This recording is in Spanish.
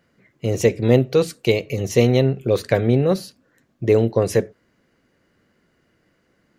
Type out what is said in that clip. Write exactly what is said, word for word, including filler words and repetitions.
En segmentos que enseñan los caminos de un concepto.